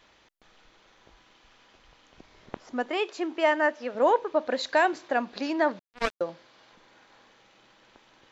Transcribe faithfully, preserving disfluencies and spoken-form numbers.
смотреть чемпионат европы по прыжкам с трамплина в воду